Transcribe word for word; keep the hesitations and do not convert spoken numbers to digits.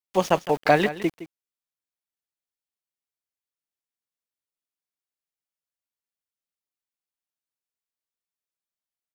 posapocalíptico.